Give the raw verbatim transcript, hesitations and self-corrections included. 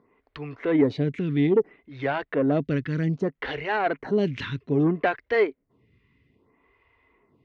तुमचं यशाचं वेड या कला प्रकारांच्या खऱ्या अर्थाला झाकोळून टाकतंय.